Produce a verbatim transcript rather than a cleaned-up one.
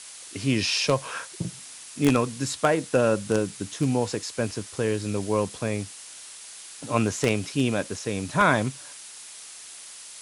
he's show, you know, despite the, the the two most expensive players in the world playing on the same team at the same time,